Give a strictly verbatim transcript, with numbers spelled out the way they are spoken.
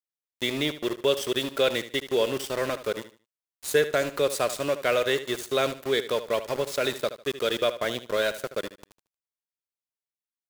ତିନି ପୂର୍ବସୂରୀଙ୍କ ନୀତିକୁ ଅନୁସରଣ କରି ସେ ତାଙ୍କ ଶାସନ କାଳରେ ଇସଲାମକୁ ଏକ ପ୍ରଭାବଶାଳୀ ଶକ୍ତି କରିବା ପାଇଁ ପ୍ରୟାସ କରିଥିଲେ।